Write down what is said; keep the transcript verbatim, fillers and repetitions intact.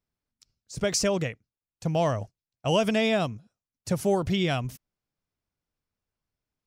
Specs Tailgate tomorrow, eleven a.m. to four p.m.